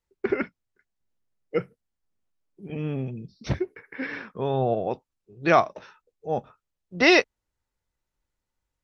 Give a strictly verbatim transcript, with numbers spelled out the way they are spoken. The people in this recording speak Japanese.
うん。うん。いや、うん。で